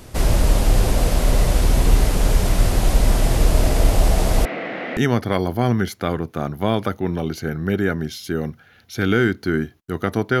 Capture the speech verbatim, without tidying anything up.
Imatralla valmistaudutaan valtakunnalliseen mediamissioon. Se löytyi, joka toteutui